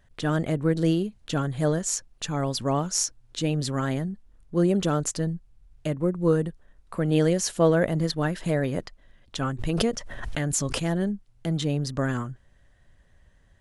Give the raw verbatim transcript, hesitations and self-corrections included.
John Edward Lee, John Hillis, Charles Ross, James Ryan, William Johnston, Edward Wood, Cornelius Fuller and his wife Harriet, John Pinkett, Ansel Cannon, and James Brown.